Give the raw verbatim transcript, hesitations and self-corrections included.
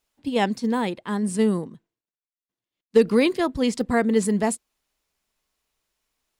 p m tonight on Zoom. The Greenfield Police Department is investigating